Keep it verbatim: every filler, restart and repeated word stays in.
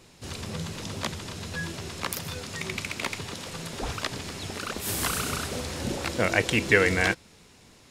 Oh, I keep doing that.